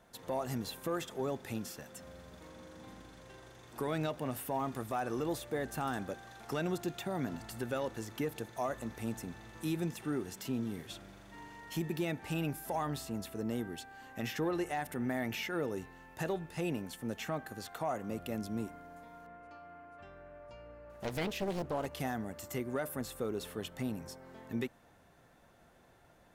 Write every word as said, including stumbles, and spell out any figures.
bought him his first oil paint set. Growing up on a farm provided little spare time, but Glenn was determined to develop his gift of art and painting, even through his teen years. He began painting farm scenes for the neighbors, and shortly after marrying Shirley, peddled paintings from the trunk of his car to make ends meet. Eventually, he bought a camera to take reference photos for his paintings, and began